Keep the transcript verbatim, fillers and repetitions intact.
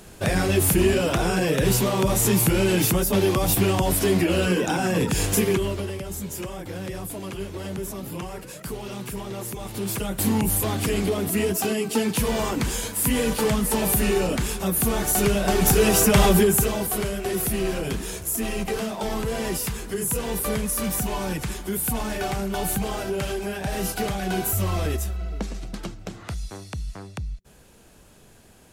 R E vier, ey, ich mach was ich will, schmeiß mal den Waschbär auf den Grill, ey, Ticket über den ganzen Tag, ey, ja, von Madrid mein bis an Prag, Cola, Korn, das macht uns stark, du fucking Gott, wir trinken Korn, viel Korn vor vier, am Faxe im Trichter, wir saufen nicht viel, Ziege und ich, wir saufen zu zweit, wir feiern auf Malle ne echt geile Zeit.